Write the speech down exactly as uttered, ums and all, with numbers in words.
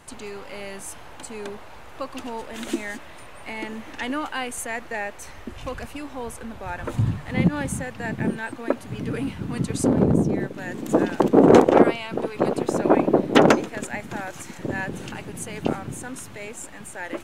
to do is to poke a hole in here. And I know I said that poke a few holes in the bottom, and I know I said that I'm not going to be doing winter sowing this year, but uh, here I am doing winter sowing because I thought that I could save on some space inside of